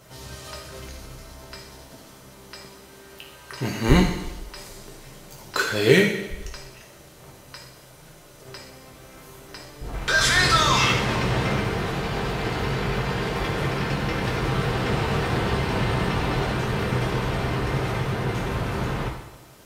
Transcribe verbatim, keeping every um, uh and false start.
Mhm. Okay.